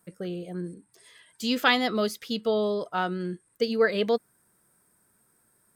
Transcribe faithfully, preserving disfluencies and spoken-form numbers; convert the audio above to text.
quickly. And do you find that most people um, that you were able